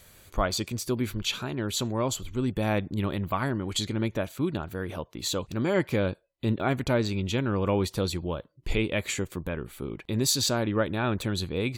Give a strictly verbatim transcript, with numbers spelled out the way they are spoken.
price. It can still be from China or somewhere else with really bad, you know, environment, which is going to make that food not very healthy. So in America, in advertising in general, it always tells you what? Pay extra for better food. In this society right now, in terms of eggs,